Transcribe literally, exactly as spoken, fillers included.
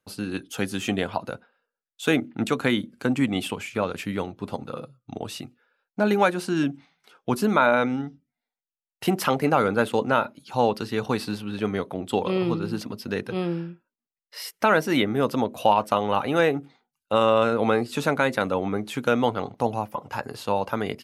是垂直训练好的，所以你就可以根据你所需要的去用不同的模型。那另外就是我其实蛮听常听到有人在说，那以后这些绘师是不是就没有工作了、嗯、或者是什么之类的、嗯、当然是也没有这么夸张啦，因为呃，我们就像刚才讲的，我们去跟梦想动画访谈的时候，他们也提